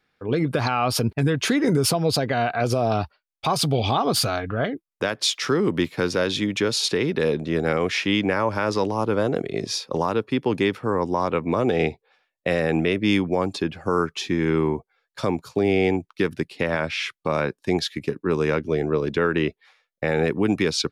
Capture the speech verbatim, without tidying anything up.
or leave the house. And, and they're treating this almost like a, as a possible homicide, right? That's true, because as you just stated, you know, she now has a lot of enemies. A lot of people gave her a lot of money and maybe wanted her to come clean, give the cash, but things could get really ugly and really dirty. And it wouldn't be a su-